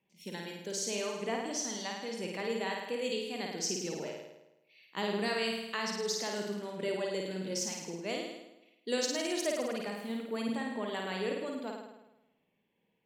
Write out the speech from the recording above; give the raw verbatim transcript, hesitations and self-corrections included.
Posicionamiento S E O gracias a enlaces de calidad que dirigen a tu sitio web. ¿Alguna vez has buscado tu nombre o el de tu empresa en Google? Los medios de comunicación cuentan con la mayor puntuación